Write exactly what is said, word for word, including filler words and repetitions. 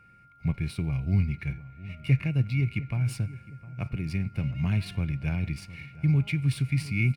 Uma pessoa única, que a cada dia que passa apresenta mais qualidades e motivos suficientes